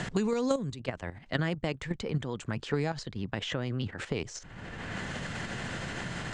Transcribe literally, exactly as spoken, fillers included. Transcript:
We were alone together, and I begged her to indulge my curiosity by showing me her face.